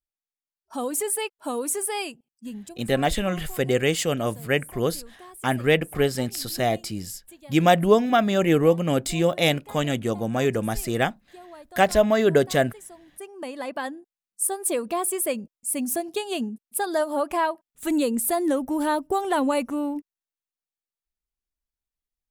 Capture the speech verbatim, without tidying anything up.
好消息，好消息！ International Federation of Red Cross and Red Crescent Societies. Gima duong' mamiyo riwruogno tiyo en konyo jogo moyudo masira kata moyudo chand. 精美禮品，新潮家私城，誠信經營，質量可靠，歡迎新老顧客光臨惠顧。